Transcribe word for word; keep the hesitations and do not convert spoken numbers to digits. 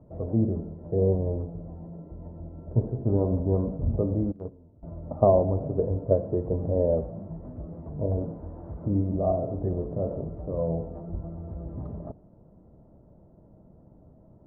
the leaders and consist of them, them believing how much of an impact they can have on the lives that they were touching. So